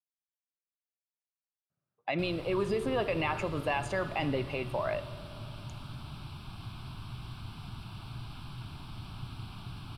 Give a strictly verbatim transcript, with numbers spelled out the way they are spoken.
I mean, it was basically like a natural disaster, and they paid for it.